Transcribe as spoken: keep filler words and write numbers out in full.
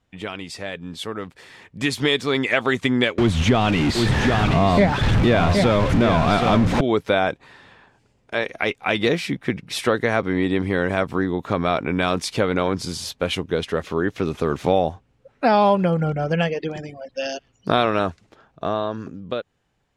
Johnny's head and sort of dismantling everything that was Johnny's. Was Johnny's. Um, yeah. yeah. Yeah. So no, yeah, so. I, I'm cool with that. I, I, I guess you could strike a happy medium here and have Regal come out and announce Kevin Owens as a special guest referee for the third fall. No, no, no, no. They're not going to do anything like that. I don't know. Um, but